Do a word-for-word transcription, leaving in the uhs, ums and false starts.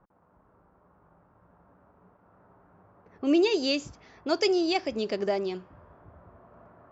у меня есть но ты не ехать никогда не